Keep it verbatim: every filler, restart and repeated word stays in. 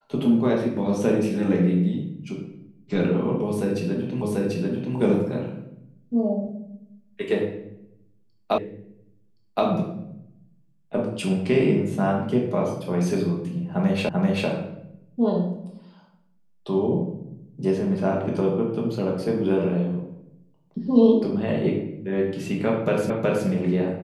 तो तुमको ऐसी बहुत सारी चीजें लगेगी जो कर रहे हो, और बहुत सारी चीजें जो तुम गलत कर रहे हो। हम्म। ठीक है। अब अब अब चूंकि इंसान के पास चॉइसेस होती हैं हमेशा हमेशा, हम्म। तो जैसे मिसाल के तौर पर तुम सड़क से गुजर रहे हो, हम्म। तुम्हें एक अ, किसी का पर्स पर्स मिल गया।